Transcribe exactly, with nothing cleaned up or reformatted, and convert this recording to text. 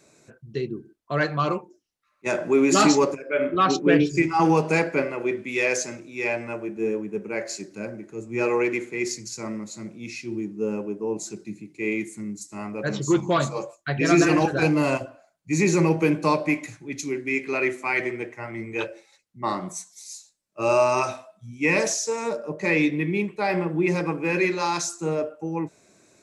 they do. All right, Mauro? Yeah, we will last, see what happened. Last we will see now what happened with B S and E N with the with the Brexit, eh? Because we are already facing some some issue with uh, with all certificates and standards. That's and a good so point. So I this is an open uh, this is an open topic which will be clarified in the coming uh, months. Uh, yes. Uh, okay. In the meantime, we have a very last uh, poll.